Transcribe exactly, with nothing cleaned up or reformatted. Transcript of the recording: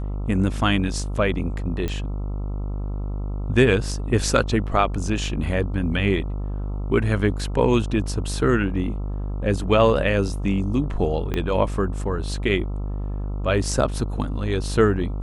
in the finest fighting condition. This, if such a proposition had been made, would have exposed its absurdity as well as the loophole it offered for escape by subsequently asserting